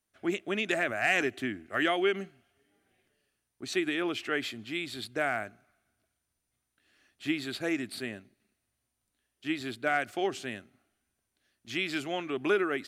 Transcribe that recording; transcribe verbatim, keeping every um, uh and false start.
We, we need to have an attitude. Are y'all with me? We see the illustration. Jesus died. Jesus hated sin. Jesus died for sin. Jesus wanted to obliterate